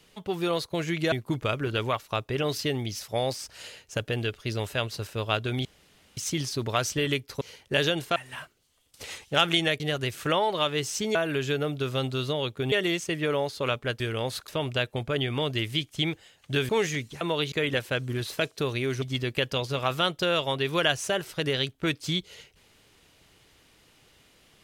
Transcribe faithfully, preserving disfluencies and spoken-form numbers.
Pour violence conjugale, coupable d'avoir frappé l'ancienne Miss France. Sa peine de prison ferme se fera à domicile sous bracelet électronique. La jeune femme... Gravelines, Aquinaire des Flandres, avait signalé le jeune homme de vingt-deux ans reconnu aller ses violences sur la plateforme de violence, forme d'accompagnement des victimes de violences conjugales. Maurice accueille la fabuleuse Factory aujourd'hui de quatorze heures à vingt heures. Rendez-vous à la salle Frédéric Petit.